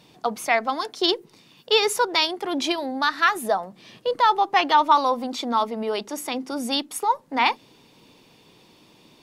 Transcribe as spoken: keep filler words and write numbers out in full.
Observam aqui, isso dentro de uma razão. Então, eu vou pegar o valor vinte e nove mil e oitocentos y, né?